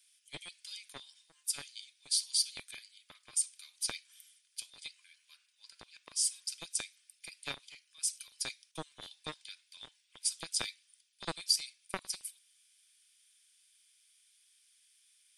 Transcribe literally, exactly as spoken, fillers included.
佢揾低個控制議會所需要嘅二百八十九席，左翼聯盟獲得到一百三十一席，極右翼八十九席，共和國人黨六十一席。報道表示，法國政府